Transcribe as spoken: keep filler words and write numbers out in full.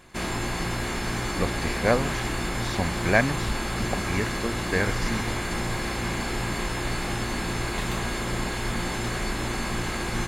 Los tejados son planos y cubiertos de arcilla.